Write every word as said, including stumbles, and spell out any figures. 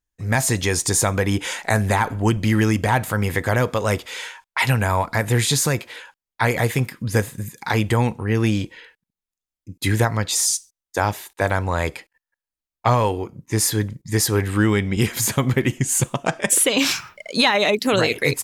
messages to somebody, and that would be really bad for me if it got out. But like, I don't know. I, there's just like, I, I think that I don't really do that much stuff that I'm like, oh, this would this would ruin me if somebody saw it. Same. Yeah, I, I totally right. agree. It's,